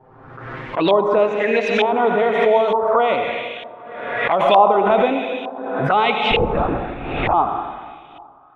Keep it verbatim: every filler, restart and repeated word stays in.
Our Lord says, "In this manner, therefore, pray. Our Father in heaven, thy kingdom come."